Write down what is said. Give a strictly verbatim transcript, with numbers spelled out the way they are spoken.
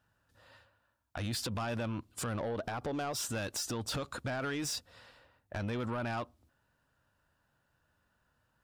I used to buy them for an old Apple mouse that still took batteries, and they would run out